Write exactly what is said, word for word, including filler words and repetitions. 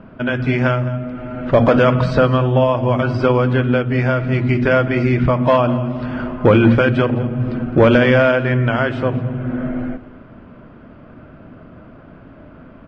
فقد أقسم الله عز وجل بها في كتابه فقال: والفجر وليال عشر.